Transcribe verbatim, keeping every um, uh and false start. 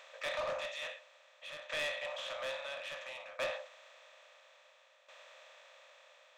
Et comment te dire, j'ai fait une semaine, j'ai fait une bête.